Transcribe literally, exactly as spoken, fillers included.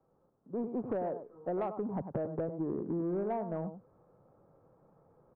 This is where a lot of things happen, then you, you realize, no?